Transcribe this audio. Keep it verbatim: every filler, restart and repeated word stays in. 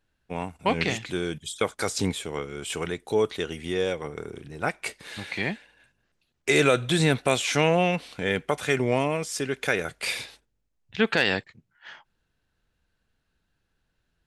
Hein, euh, Ok, juste le, du surfcasting sur, euh, sur les côtes, les rivières, euh, les lacs. ok. Et la deuxième passion, et pas très loin, c'est le kayak. Le kayak.